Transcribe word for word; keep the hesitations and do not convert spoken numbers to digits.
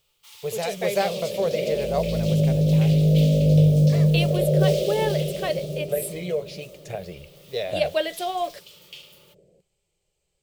Was that was that before they did it up when it was kind of tatty? It was kind. Well, it's kind of it's like New York chic tatty. Yeah. Yeah. Well, it's all.